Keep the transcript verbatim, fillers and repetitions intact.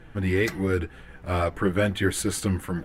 seventy-eight would uh, prevent your system from